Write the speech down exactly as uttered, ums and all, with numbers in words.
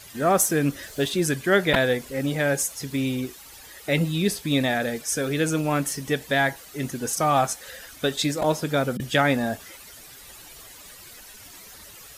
Dawson, but she's a drug addict, and he has to be, and he used to be an addict, so he doesn't want to dip back into the sauce, but she's also got a vagina.